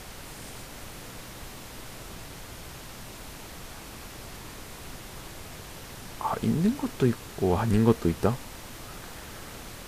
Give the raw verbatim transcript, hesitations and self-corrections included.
아, 있는 것도 있고 아닌 것도 있다?